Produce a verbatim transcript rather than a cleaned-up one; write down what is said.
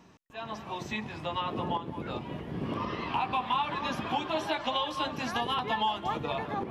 Senas klausytis Donato Montvydo. Arba Maurinis putuose klausantis Donato Montvydo.